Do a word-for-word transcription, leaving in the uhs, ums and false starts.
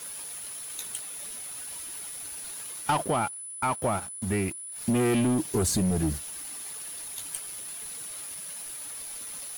Akwa akwa dị n'elu osimiri.